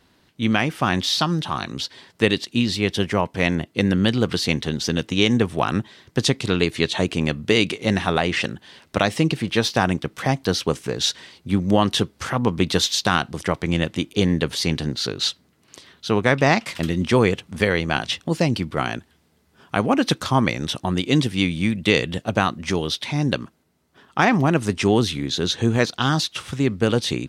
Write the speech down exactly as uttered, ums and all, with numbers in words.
You may find sometimes that it's easier to drop in in the middle of a sentence than at the end of one, particularly if you're taking a big inhalation. But I think if you're just starting to practice with this, you want to probably just start with dropping in at the end of sentences. So we'll go back and enjoy it very much. Well, thank you, Brian. I wanted to comment on the interview you did about JAWS Tandem. I am one of the JAWS users who has asked for the ability